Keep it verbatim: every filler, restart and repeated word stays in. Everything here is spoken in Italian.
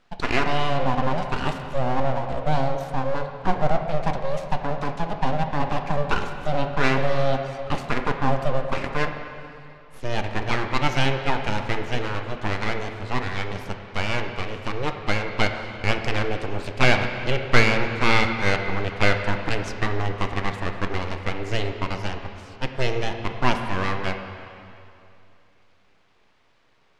chiare le manifestazioni, le idee, insomma, al gruppo interviste con tutto dipende poi dai contesti nei quali è stata poi utilizzata. Sì, ricordiamo per esempio che la canzone ha avuto una grande diffusione negli anni settanta, negli anni ottanta, anche in ambito musicale. Il punk è comunicato principalmente attraverso la forma delle fanzine, per esempio, e quindi per questo anche